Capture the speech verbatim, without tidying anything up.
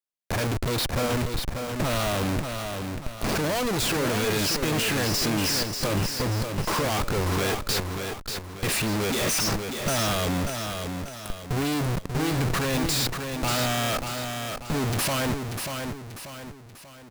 had to postpone. Um, the long and the short of it is insurance is a, a crock of it, if you will. Yes. Um, read, read the print. Uh, read the fine, fine, fine.